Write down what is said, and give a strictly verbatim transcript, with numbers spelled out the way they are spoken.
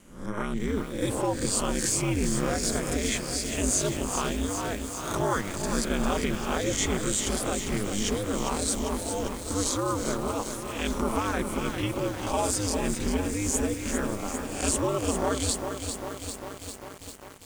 They focus on exceeding their expectations and simplifying life. Corient has been helping high achievers just like you enjoy their lives more fully, preserve their wealth, and provide for the people, causes, and communities they care about. As one of the largest, largest, largest, largest